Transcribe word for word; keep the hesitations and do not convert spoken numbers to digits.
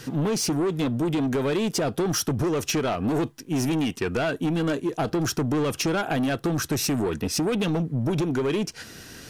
Мы сегодня будем говорить о том, что было вчера. Ну вот, извините, да, именно о том, что было вчера, а не о том, что сегодня. Сегодня мы будем говорить